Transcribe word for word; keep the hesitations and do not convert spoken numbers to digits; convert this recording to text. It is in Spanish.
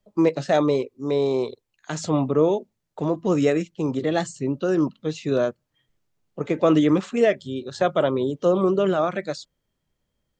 me, o sea, me, me asombró cómo podía distinguir el acento de mi propia ciudad. Porque cuando yo me fui de aquí, o sea, para mí todo el mundo hablaba recasual.